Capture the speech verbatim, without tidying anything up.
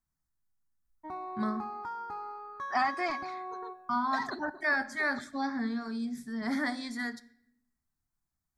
吗？啊，对，哦，这这这出很有意思，一直